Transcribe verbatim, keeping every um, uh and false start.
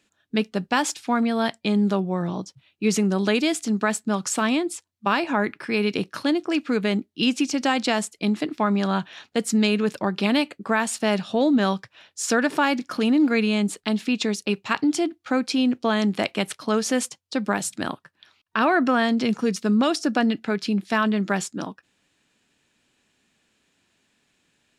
Make the best formula in the world. Using the latest in breast milk science, ByHeart created a clinically proven, easy-to-digest infant formula that's made with organic, grass-fed whole milk, certified clean ingredients, and features a patented protein blend that gets closest to breast milk. Our blend includes the most abundant protein found in breast milk.